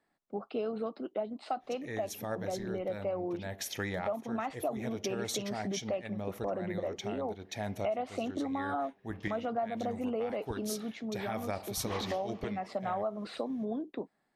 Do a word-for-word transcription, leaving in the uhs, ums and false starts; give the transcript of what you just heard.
Porque os outros, a gente só teve técnico brasileiro até hoje. Então, por mais que alguns deles tenham sido técnicos fora do Brasil, era sempre uma, uma jogada brasileira. E nos últimos anos, o futebol internacional avançou muito